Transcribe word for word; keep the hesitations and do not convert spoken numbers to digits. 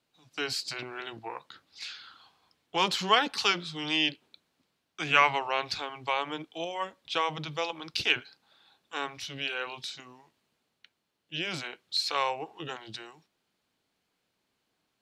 this didn't really work. Well, to write clips, we need the Java runtime environment or Java development kit um, to be able to use it. So what we're going to do